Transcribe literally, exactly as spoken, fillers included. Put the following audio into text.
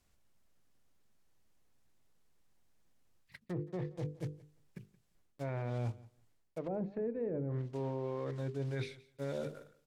Ee, Ben şey de yerim, bu ne denir? Ee,